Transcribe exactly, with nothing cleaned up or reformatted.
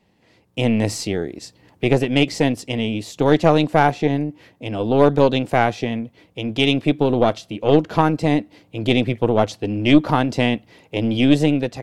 in this series, because it makes sense in a storytelling fashion, in a lore building fashion, in getting people to watch the old content, in getting people to watch the new content, and using the technology